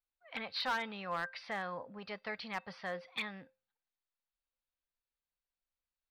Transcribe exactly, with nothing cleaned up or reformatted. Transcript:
and it's shot in New York, so we did thirteen episodes, and